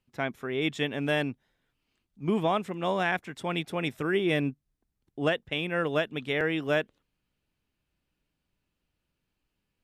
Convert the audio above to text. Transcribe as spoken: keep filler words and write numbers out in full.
time free agent, and then move on from Nola after twenty twenty-three and let Painter, let McGarry, let